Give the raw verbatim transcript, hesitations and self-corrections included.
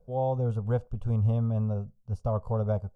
wall. There was a rift between him and the, the star quarterback